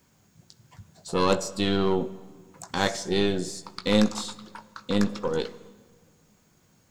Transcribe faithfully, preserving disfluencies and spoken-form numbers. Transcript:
So let's do x is int input